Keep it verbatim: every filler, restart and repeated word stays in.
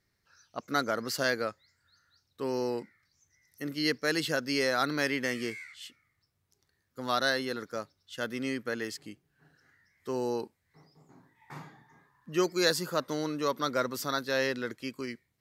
अपना घर बसाएगा। तो इनकी ये पहली शादी है, अनमैरिड है, ये कुंवारा है ये लड़का, शादी नहीं हुई पहले इसकी। तो जो कोई ऐसी खातून जो अपना घर बसाना चाहे, लड़की कोई